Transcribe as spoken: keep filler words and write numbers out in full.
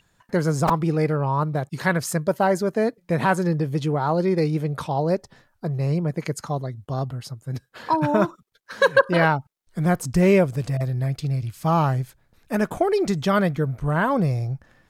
There's a zombie later on that you kind of sympathize with it, that has an individuality. They even call it a name. I think it's called like Bub or something. Oh. Yeah. And that's Day of the Dead in nineteen eighty-five. And according to John Edgar Browning,